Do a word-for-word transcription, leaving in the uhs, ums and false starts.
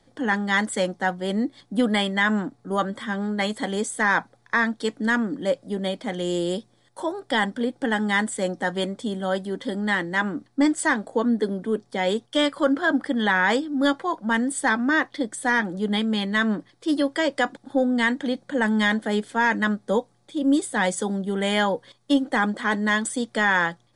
พลังงานแสงตะเว้นอยู่ในน้ารวมทั้งในทะเลสาบอ่างเก็บน้ำและอยู่ในทะเลโครงการผลิตพลังงานแสงตะเว้นที่ลอยอยู่ถึงหน้าน้ำแม้นสร้างความดึงดูดใจแก่คนเพิ่มขึ้นหลายเมื่อพวกมันสามารถถึกสร้างอยู่ในแม่น้ำที่อยู่ใกล้กับโรงงานผลิตพลังงานไฟฟ้าน้ำตกที่มีสายส่งอยู่แล้วอิงตามทานนางซีกา